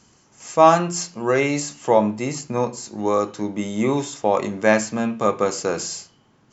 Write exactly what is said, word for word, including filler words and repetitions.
funds raised from these notes were to be used for investment purposes